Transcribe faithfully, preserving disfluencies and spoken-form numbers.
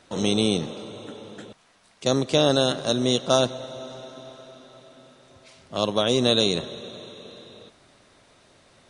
المؤمنين. كم كان الميقات؟ أربعين ليلة.